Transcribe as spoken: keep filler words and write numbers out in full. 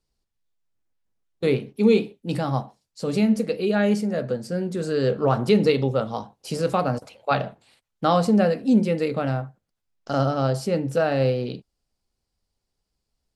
对，因为你看哈，首先这个 A I 现在本身就是软件这一部分哈，其实发展是挺快的。然后现在的硬件这一块呢，呃，现在